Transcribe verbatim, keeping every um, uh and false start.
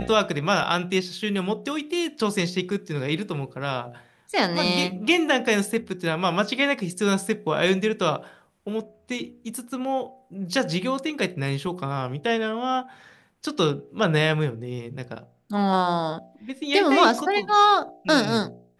ネットワークでまだ安定した収入を持っておいて挑戦していくっていうのがいると思うから、そうやまあ、げね。現段階のステップっていうのは、まあ、間違いなく必要なステップを歩んでるとは思っていつつも、じゃあ事業展開って何しようかな、みたいなのは、ちょっと、まあ悩むよね。なんか、ああ。別にやりたでもまあ、それいこと、が、うんうん。うん。